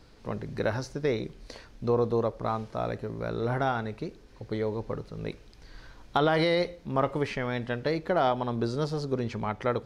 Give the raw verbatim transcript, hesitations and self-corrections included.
అటువంటి గ్రహస్థితి దూర దూర ప్రాంతాలకి వెళ్ళడానికి ఉపయోగపడుతుంది. అలాగే మరొక విషయం ఏంటంటే ఇక్కడ మనం బిజినెసెస్ గురించి మాట్లాడుకుంటాం.